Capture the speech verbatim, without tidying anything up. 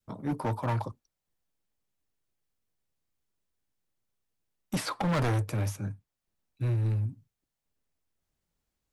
よくわからんかった。そこまではやってないですね。うんうん。